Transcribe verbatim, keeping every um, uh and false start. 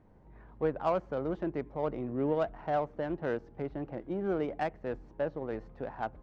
With our solution deployed in rural health centers, patients can easily access specialists to have